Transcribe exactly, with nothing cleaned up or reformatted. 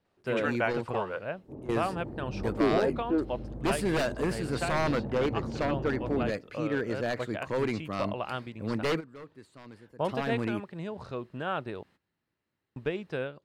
turn back to forward. Hè? Waarom heb ik nou een soort voorkant? Wat this is a this is a psalm of David, Psalm thirty-four, that Peter is actually quoting from. And when David wrote this psalm, is at the time when he... Want het heeft namelijk een heel groot nadeel. Beter